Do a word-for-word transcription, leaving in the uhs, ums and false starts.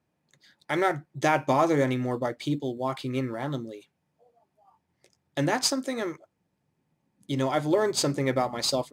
I'm not that bothered anymore by people walking in randomly. And that's something I'm, you know, I've learned something about myself